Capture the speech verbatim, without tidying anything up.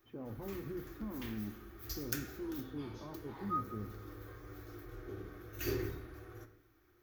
shall hold his tongue till he proves his opportunity.